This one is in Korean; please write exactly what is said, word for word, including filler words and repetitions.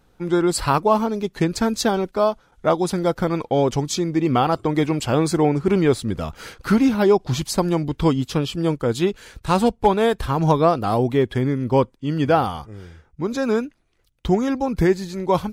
문제를 사과하는 게 괜찮지 않을까라고 생각하는 어, 정치인들이 많았던 게 좀 자연스러운 흐름이었습니다. 그리하여 구십삼 년부터 이천십 년까지 다섯 번의 담화가 나오게 되는 것입니다. 음. 문제는 동일본 대지진과 함,